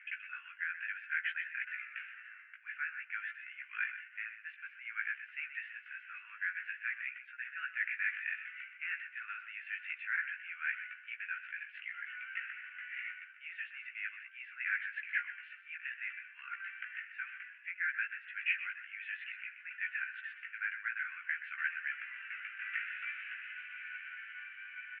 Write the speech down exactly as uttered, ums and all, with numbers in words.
Chip, the hologram that it was actually affecting. We finally ghosted the U I, and this puts the U I at the same distance as the hologram it's affecting, so they feel like they're connected, and it allows the users to interact with the U I, even though it's been obscured. Users need to be able to easily access controls, even if they've been blocked. So, figure out methods to ensure that users can complete their tasks, no matter where their holograms are in the real world.